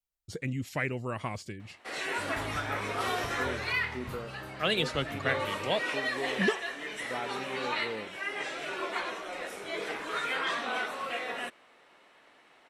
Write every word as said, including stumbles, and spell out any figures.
and you fight over a hostage. I think you're smoking crack. What? No.